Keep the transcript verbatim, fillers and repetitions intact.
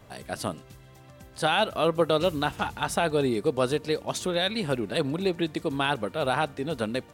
आएका छन्। चार अर्ब डलर नाफा आशा गरिएको बजेटले अस्ट्रेलियालीहरूलाई मूल्य वृद्धिको मारबाट राहत दिन झन्डै